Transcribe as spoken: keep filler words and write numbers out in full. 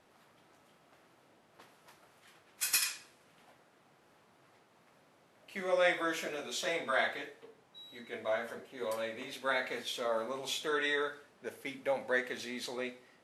Q L A version of the same bracket you can buy from Q L A. These brackets are a little sturdier. The feet don't break as easily.